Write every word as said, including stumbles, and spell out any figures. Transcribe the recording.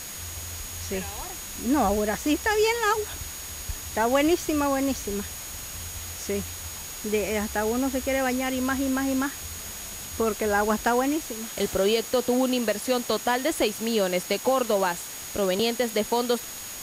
Sí. ¿Pero ahora? No, ahora sí está bien el agua. Está buenísima, buenísima. Sí. De, hasta uno se quiere bañar y más y más y más, porque el agua está buenísima. El proyecto tuvo una inversión total de seis millones de córdobas, provenientes de fondos